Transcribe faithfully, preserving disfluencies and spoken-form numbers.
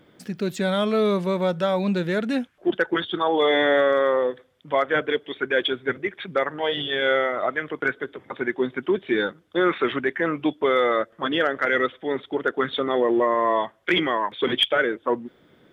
Constituțională vă va da undă verde? Curtea Constituțională va avea dreptul să dea acest verdict, dar noi avem tot respectul față de Constituție, însă judecând după maniera în care a răspuns Curtea Constituțională la prima solicitare sau